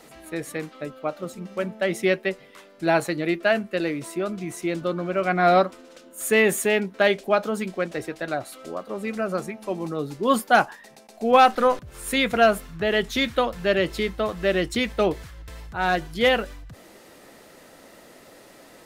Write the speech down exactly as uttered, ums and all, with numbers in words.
sesenta y cuatro cincuenta y siete. La señorita en televisión diciendo número ganador sesenta y cuatro cincuenta y siete. Las cuatro cifras así como nos gusta. Cuatro cifras, derechito, derechito, derechito. Ayer